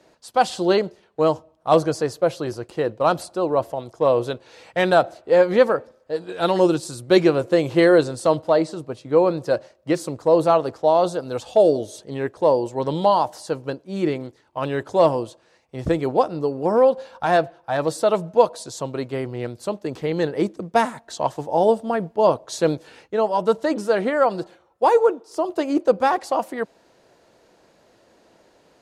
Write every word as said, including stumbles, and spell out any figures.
Especially, well, I was going to say especially as a kid, but I'm still rough on clothes. And and uh, have you ever, I don't know that it's as big of a thing here as in some places, but you go in to get some clothes out of the closet and there's holes in your clothes where the moths have been eating on your clothes. And you're thinking, what in the world? I have I have a set of books that somebody gave me, and something came in and ate the backs off of all of my books. And, you know, all the things that are here, on the, why would something eat the backs off of your